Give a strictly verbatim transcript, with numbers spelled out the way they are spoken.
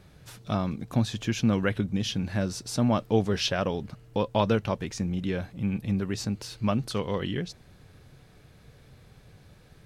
um, constitutional recognition has somewhat overshadowed other topics in media in, in the recent months or, or years?